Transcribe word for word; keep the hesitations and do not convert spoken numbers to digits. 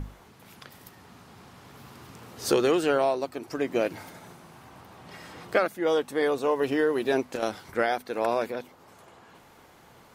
So those are all looking pretty good. Got a few other tomatoes over here we didn't uh, graft at all. I got